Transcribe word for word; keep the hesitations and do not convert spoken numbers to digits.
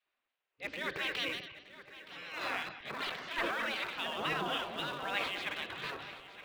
If you're thinking, hmm, you might really have a relationship